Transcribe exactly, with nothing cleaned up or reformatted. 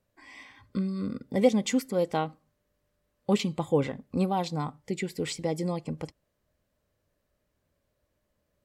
Наверное, чувство это очень похоже. Неважно, ты чувствуешь себя одиноким,